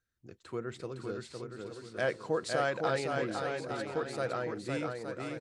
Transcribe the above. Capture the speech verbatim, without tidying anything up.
If Twitter still exists, at Courtside I N D, Courtside I N D.